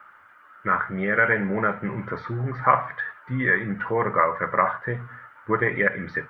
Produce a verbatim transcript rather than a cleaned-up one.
Nach mehreren Monaten Untersuchungshaft, die er in Torgau verbrachte, wurde er im September